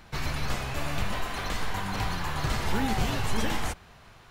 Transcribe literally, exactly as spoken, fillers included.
Three minutes.